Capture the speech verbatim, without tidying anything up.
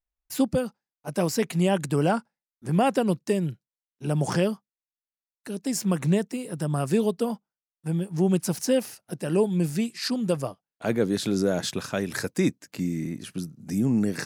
סופר, אתה עושה קנייה גדולה, ומה אתה נותן למוכר? כרטיס מגנטי, אתה מעביר אותו, והוא מצפצף, אתה לא מביא שום דבר. אגב, יש לזה השלכה הלכתית, כי יש בזה דיון